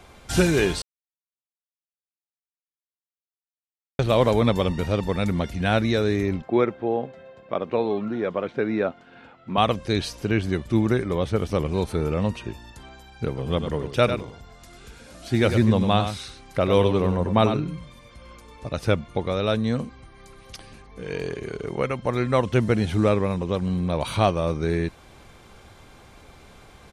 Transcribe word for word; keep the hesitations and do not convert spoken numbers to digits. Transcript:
Ustedes. Es la hora buena para empezar a poner maquinaria del cuerpo para todo un día, para este día, martes tres de octubre, lo va a ser hasta las doce de la noche. Vamos a aprovecharlo. Sigue haciendo más calor de lo normal para esta época del año. Eh, bueno, por el norte peninsular van a notar una bajada de